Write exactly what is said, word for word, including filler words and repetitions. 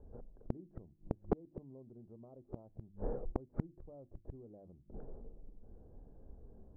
Leitrim escaped from London in dramatic fashion by three twelve to two eleven.